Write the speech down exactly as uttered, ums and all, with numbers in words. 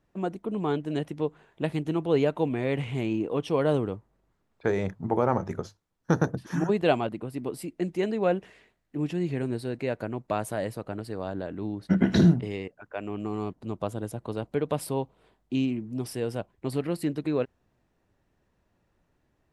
dramático nomás, ¿entendés? Tipo, la gente no podía comer y ocho horas duró. Sí, un poco dramáticos. Muy dramáticos. Tipo, sí, entiendo igual, muchos dijeron eso de que acá no pasa eso, acá no se va la luz, eh, acá no, no, no, no pasan esas cosas, pero pasó y no sé, o sea, nosotros siento que igual